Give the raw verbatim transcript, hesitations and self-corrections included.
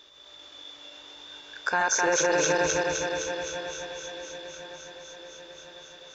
Канцлер.